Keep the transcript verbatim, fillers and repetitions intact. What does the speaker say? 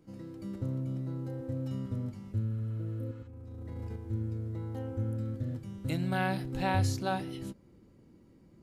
In my past life,